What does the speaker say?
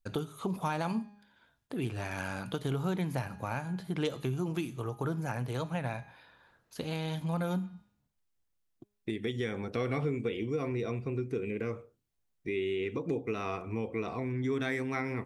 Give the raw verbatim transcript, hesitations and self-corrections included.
tôi không khoái lắm. Tại vì là tôi thấy nó hơi đơn giản quá. Thì liệu cái hương vị của nó có đơn giản như thế không, hay là sẽ ngon hơn? Thì bây giờ mà tôi nói hương vị với ông thì ông không tưởng tượng được đâu. Thì bắt buộc là một là ông vô đây ông ăn